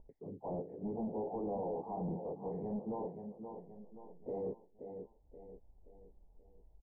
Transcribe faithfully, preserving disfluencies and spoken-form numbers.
un poco los ámbitos. Por ejemplo, eh, eh, eh,